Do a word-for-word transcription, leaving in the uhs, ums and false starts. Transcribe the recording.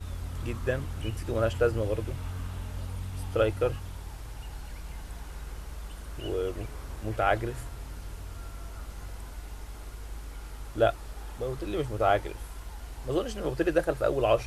جدا، جنسيته ملهاش لازمة برضو، سترايكر ومتعجرف. لا بالوتيلي مش متعجرف، ما اظنش ان بالوتيلي دخل في اول عشرة